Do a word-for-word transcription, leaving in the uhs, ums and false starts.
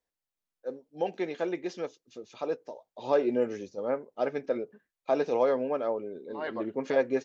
ممكن يخلي الجسم في في حاله هاي انرجي، تمام؟ عارف انت ال- حاله الهاي عموما او ال- ال- اللي هايبر. بيكون فيها الجسم